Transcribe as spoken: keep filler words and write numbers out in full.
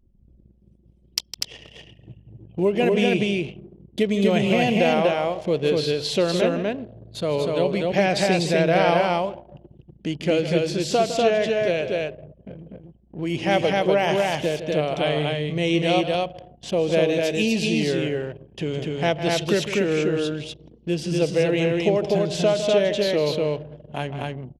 We're going to be, be giving you a handout, handout for this, for this sermon. sermon. So, so they'll be they'll passing, passing that, that out because, because it's, it's a subject, subject that, that we have, we have a graph, graph that, that uh, I made, made up so, so that it's, that it's easier to, to have, have the scriptures. This is this a very, very important, important subject, subject, so I'm, I'm